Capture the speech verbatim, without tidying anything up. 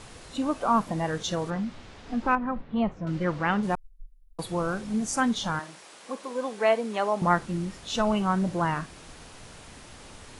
She looked often at her children, and thought how handsome their rounded up were in the sunshine, with the little red and yellow markings showing on the black.